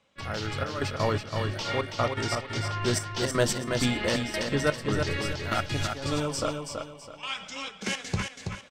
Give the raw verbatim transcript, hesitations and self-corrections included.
Alright, everybody should always, always boycott this, this, this, this M S B S, because that's what it is.